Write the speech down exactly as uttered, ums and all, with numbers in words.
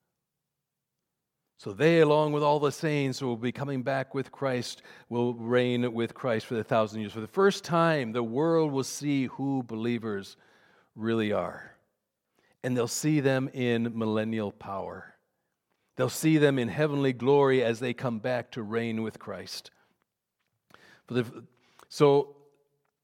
So they, along with all the saints who will be coming back with Christ, will reign with Christ for the thousand years. For the first time, the world will see who believers really are. And they'll see them in millennial power. They'll see them in heavenly glory as they come back to reign with Christ. For the, so